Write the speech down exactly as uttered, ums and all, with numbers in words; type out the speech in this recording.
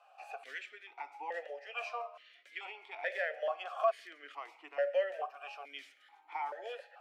سفارش بدید از بار موجودشون، یا اینکه اگر ماهی خاصی رو میخواید که در بار موجودشون نیست هر روز